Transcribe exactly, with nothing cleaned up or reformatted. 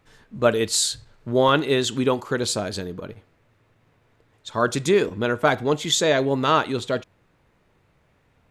But it's, one is we don't criticize anybody. It's hard to do. Matter of fact, once you say I will not, you'll start